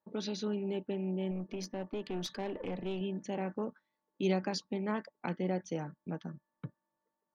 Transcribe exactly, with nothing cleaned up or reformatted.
prozesu independentistatik euskal herrigintzarako irakaspenak ateratzea, bata.